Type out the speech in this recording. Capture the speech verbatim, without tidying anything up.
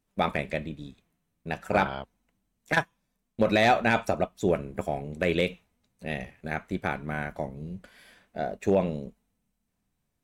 วางแผนกันดีๆนะครับอ่ะหมดแล้วนะครับสำหรับส่วนของ Direct นะครับที่ผ่านมาของเอ่อช่วง